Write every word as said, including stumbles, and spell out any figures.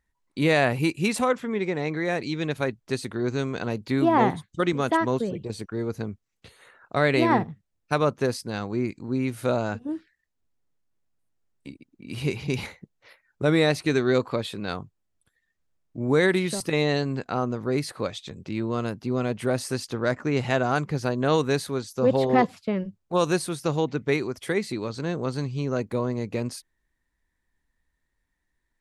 Yeah, he he's hard for me to get angry at, even if I disagree with him, and I do yeah, most, pretty much exactly. mostly disagree with him. All right, Amy, yeah. how about this now? We we've uh, mm-hmm. he, he, let me ask you the real question now. Where do you sure. stand on the race question? Do you want to do you want to address this directly head on? Because I know this was the Which whole question. Well, this was the whole debate with Tracy, wasn't it? Wasn't he like going against